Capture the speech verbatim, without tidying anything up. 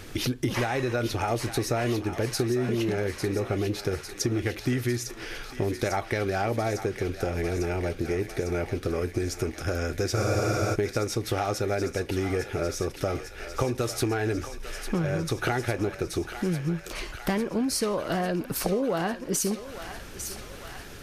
Ich, ich leide dann zu Hause zu sein und im Bett zu liegen. Ich bin doch ein Mensch, der ziemlich aktiv ist und der auch gerne arbeitet und der gerne arbeiten geht, gerne auch unter Leuten ist. Und äh, deshalb, wenn ich dann so zu Hause allein im Bett liege, also dann kommt das zu meinem, äh, zur Krankheit noch dazu. Mhm. Dann umso ähm, froher sind